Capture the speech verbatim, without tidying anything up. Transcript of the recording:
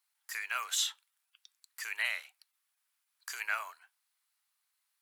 Kunos, Kune, Kunon.